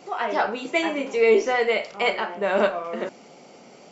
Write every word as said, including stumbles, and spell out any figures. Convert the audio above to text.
ya we stay in situation that add up the